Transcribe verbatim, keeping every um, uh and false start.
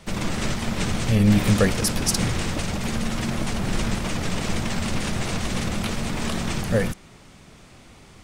And you can break this piston. Alright.